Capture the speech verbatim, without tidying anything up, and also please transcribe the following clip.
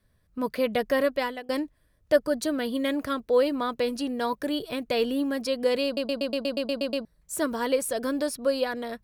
मूंखे ढकर पिया लॻनि त कुझु महीननि खां पोइ मां पंहिंजी नौकरी ऐं तैलीम जे ॻरे संभाले सघंदुसि बि या न।